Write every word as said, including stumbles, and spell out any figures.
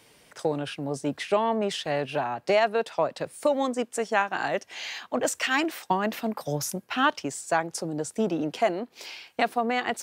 elektronischen Musik, Jean-Michel Jarre. Der wird heute fünfundsiebzig Jahre alt und ist kein Freund von großen Partys, sagen zumindest die, die ihn kennen. Ja, vor mehr als